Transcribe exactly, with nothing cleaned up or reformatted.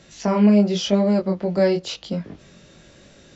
самые дешевые попугайчики